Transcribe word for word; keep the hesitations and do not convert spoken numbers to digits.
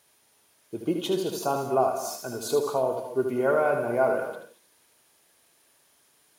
The beaches of San Blas and the so-called Riviera Nayarit